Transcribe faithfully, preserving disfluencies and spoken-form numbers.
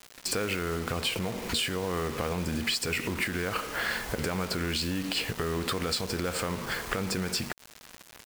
Stage euh, gratuitement sur euh, par exemple des dépistages oculaires, dermatologiques, euh, autour de la santé de la femme, plein de thématiques.